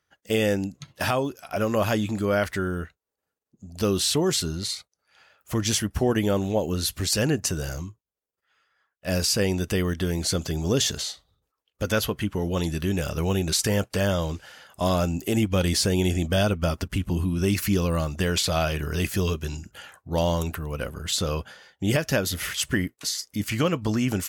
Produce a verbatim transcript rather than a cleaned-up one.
And how, I don't know how you can go after those sources for just reporting on what was presented to them as saying that they were doing something malicious. But that's what people are wanting to do now. They're wanting to stamp down on anybody saying anything bad about the people who they feel are on their side or they feel have been wronged or whatever. So you have to have some free, if you're going to believe in